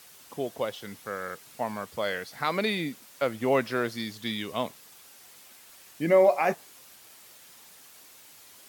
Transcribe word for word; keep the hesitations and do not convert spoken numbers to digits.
cool question for former players. How many of your jerseys do you own? You know, I